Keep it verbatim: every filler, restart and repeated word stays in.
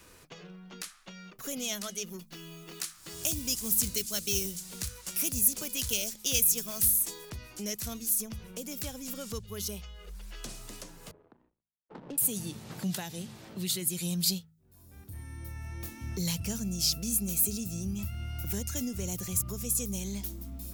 Prenez un rendez-vous. N B consulte point B E. Crédits hypothécaires et assurances. Notre ambition est de faire vivre vos projets. Essayez, comparez, vous choisirez M G. La Corniche Business et Living, votre nouvelle adresse professionnelle